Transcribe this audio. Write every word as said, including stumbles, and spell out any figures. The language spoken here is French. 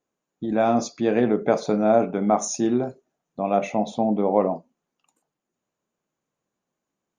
Il a inspiré le personnage de Marsile dans la chanson de Roland.